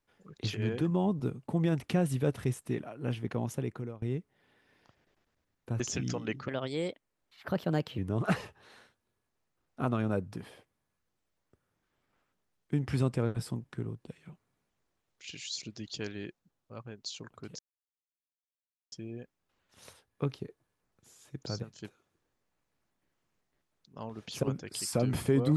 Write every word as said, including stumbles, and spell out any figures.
Et je me Ok. demande combien de cases il va te rester là. Là, je vais commencer à les colorier. Et Parce c'est le temps de les qu'il... colorier. Je crois qu'il y en a qu'une. Non. Ah non, il y en a deux. Une plus intéressante que l'autre d'ailleurs. Je vais juste le décaler. Arrête sur le Ok. côté. Ok. C'est pas Ça me bête. fait. Non, le pivot Ça, attaque avec ça deux me fait fois.